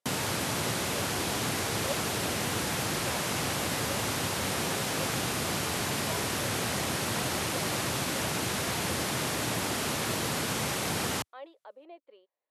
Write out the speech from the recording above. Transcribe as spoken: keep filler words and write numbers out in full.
आणि अभिनेत्री